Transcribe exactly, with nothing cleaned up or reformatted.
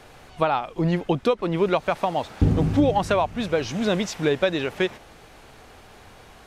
voilà, au, niveau, au top au niveau de leur performance. Donc pour en savoir plus, bah, je vous invite, si vous ne l'avez pas déjà fait,